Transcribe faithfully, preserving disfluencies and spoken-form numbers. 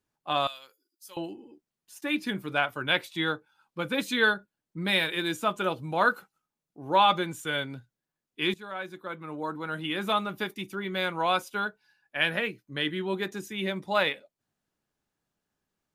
Uh, so stay tuned for that for next year. But this year, man, it is something else. Mark Robinson is your Isaac Redman Award winner. He is on the fifty-three man roster. And hey, maybe we'll get to see him play.